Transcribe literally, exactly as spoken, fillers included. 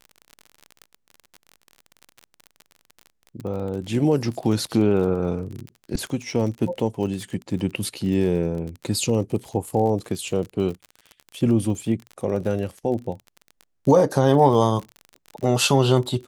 Bah, dis-moi du coup, est-ce que euh, est-ce que tu as un peu de temps pour discuter de tout ce qui est euh, questions un peu profondes, questions un peu philosophiques comme la dernière fois ou pas? Ouais, carrément, bah, on change un petit